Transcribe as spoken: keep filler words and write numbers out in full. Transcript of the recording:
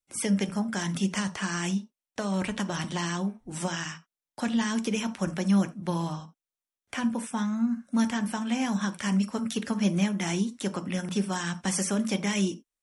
ซึ่งเป็นโครงการที่ท้าทายต่อรัฐบาลลาวว่าคนลาวจะได้รับผลประโยชน์บ่ท่านผู้ฟังเมื่อท่านฟังแล้วหากท่านมีความคิดความเห็นแนวใดเกี่ยวกับเรื่องที่ว่าประชาชนจะได้